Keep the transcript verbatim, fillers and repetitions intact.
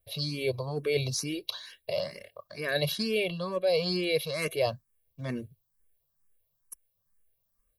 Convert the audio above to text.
في برو بي ال سي. آه، يعني في اللي هو بقى ايه فئات يعني من